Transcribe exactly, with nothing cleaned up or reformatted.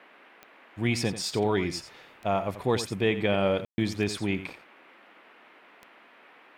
recent stories. Uh, of course, the big uh, news this week